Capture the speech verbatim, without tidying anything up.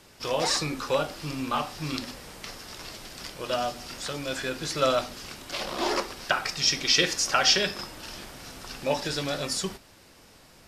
Straßenkarten, Mappen oder sagen wir für ein bisschen eine taktische Geschäftstasche macht das einmal einen super